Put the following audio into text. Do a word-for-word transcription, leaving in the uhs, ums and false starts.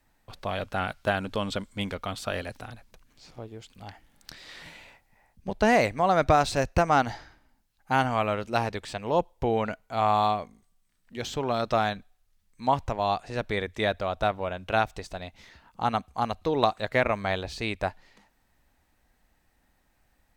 kohtaa, ja tämä, tämä nyt on se, minkä kanssa eletään. Että. Se on just näin. Mutta hei, me olemme päässeet tämän N H L-lähetyksen loppuun. Uh, jos sulla on jotain mahtavaa sisäpiiritietoa tämän vuoden draftista, niin anna, anna tulla ja kerro meille siitä.